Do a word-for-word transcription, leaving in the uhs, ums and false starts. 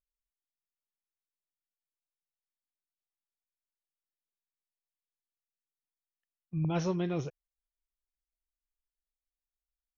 Más o menos,